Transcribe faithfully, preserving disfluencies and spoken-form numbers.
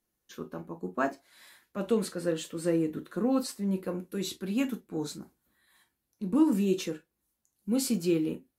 что там покупать. Потом сказали, что заедут к родственникам, то есть приедут поздно. И был вечер. Мы сидели.